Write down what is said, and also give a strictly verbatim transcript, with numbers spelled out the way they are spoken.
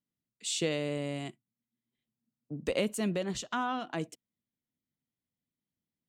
שבעצם בין השאר הייתה